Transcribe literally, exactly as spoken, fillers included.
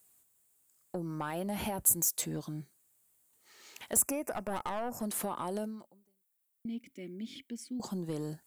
um meine Herzenstüren. Es geht aber auch und vor allem um den König, der mich besuchen will.